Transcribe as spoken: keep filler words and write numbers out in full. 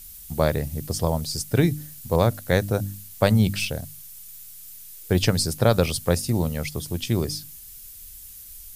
баре, и, по словам сестры, была какая-то поникшая. Причем сестра даже спросила у нее, что случилось.